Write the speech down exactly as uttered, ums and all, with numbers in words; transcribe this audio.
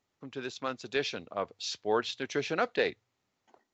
Welcome to this month's edition of Sports Nutrition Update.